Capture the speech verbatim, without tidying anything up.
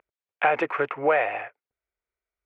Adequate where?